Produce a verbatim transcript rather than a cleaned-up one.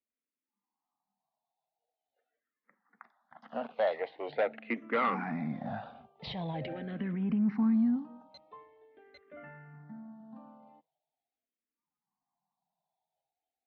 Well, I guess we'll just have to keep going. I, uh... Shall I do another reading for you?